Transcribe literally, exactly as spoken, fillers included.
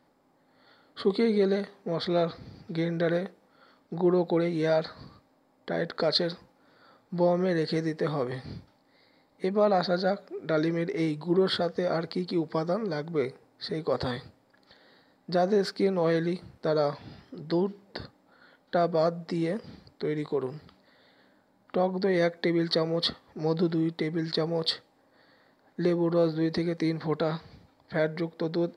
শুকিয়ে গেলে মশলার গ্রাইন্ডারে গুঁড়ো করে এয়ার টাইট কাচের বয়ামে রেখে দিতে হবে। এবার আসা যাক ডালিমের এই গুঁড়োর সাথে আর কি কি উপাদান লাগবে সেই কথায়। যাদের স্কিন অয়েলি তারা দুধটা বাদ দিয়ে তৈরি করুন। টক দই এক টেবিল চামচ, মধু দুই টেবিল চামচ, লেবুর রস দুই থেকে তিন ফোঁটা, ফ্যাটযুক্ত দুধ